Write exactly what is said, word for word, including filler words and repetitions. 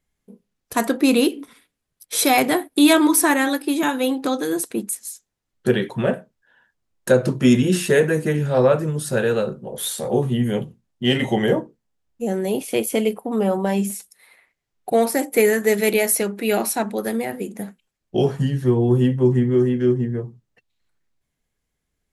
Catupiry, cheddar e a mussarela que já vem em todas as pizzas. Peraí, como é? Catupiry, cheddar, queijo ralado e mussarela. Nossa, horrível. E ele comeu? Eu nem sei se ele comeu, mas com certeza deveria ser o pior sabor da minha vida. Horrível, horrível, horrível, horrível, horrível.